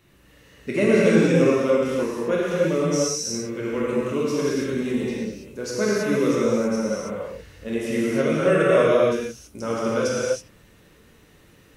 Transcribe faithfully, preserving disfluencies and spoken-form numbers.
The game has been in development for quite a few months, and we've been working closely with the community. There's quite a few of us online now, and if you haven't heard about it, now's the best